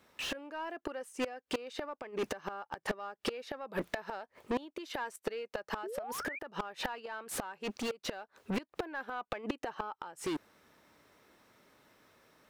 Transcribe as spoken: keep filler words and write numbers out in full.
शृङ्गारपुरस्य केशवपण्डितः अथवा केशवभट्टः नीतिशास्त्रे तथा संस्कृतभाषायां साहित्ये च व्युत्पन्नः पण्डितः आसीत्।